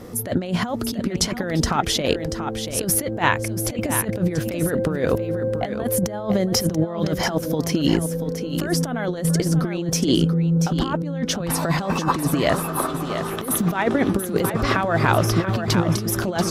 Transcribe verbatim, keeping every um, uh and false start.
that may help keep your ticker in top shape. So sit back, take a sip of your favorite brew, and let's delve into the world of healthful teas. First on our list is green tea, a popular choice for health enthusiasts. This vibrant brew is a powerhouse working to reduce cholesterol